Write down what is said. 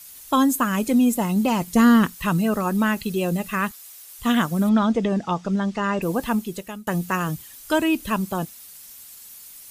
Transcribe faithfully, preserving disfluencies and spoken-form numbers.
ตอนสายจะมีแสงแดดจ้าทำให้ร้อนมากทีเดียวนะคะถ้าหากว่าน้องๆจะเดินออกกำลังกายหรือว่าทำกิจกรรมต่างๆก็รีบทำตอน